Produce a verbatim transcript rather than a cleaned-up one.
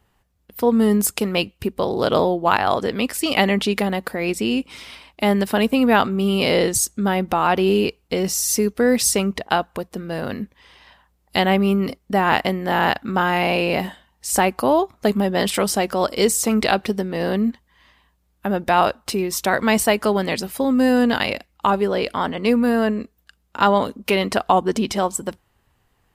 full moons can make people a little wild. It makes the energy kind of crazy. And the funny thing about me is my body is super synced up with the moon. And I mean that in that my cycle, like my menstrual cycle, is synced up to the moon. I'm about to start my cycle when there's a full moon. I ovulate on a new moon. I won't get into all the details of the